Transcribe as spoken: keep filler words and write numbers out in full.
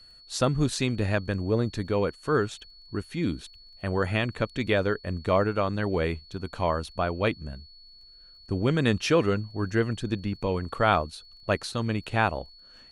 Some who seemed to have been willing to go at first refused and were handcuffed together and guarded on their way to the cars by white men. The women and children were driven to the depot in crowds, like so many cattle,